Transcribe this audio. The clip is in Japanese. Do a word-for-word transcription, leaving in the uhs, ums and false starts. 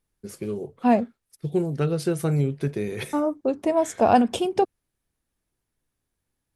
ですけど、はい。そこの駄菓子屋さんに売ってて、あ、売ってますか？あの、金時